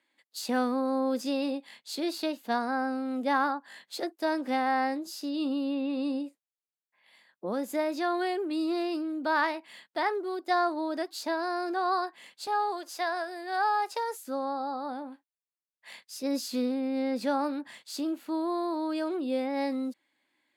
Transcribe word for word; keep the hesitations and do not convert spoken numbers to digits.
究竟是谁放掉这段感情？我在终于明白，办不到我的承诺，就成了枷锁。现实中，幸福永远。